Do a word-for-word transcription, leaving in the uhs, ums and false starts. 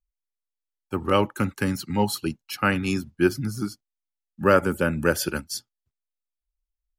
The route contains mostly Chinese businesses rather than residents.